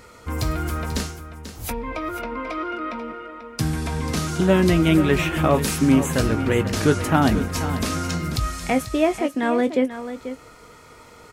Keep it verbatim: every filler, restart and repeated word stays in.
Learning English helps me celebrate good times. S B S acknowledges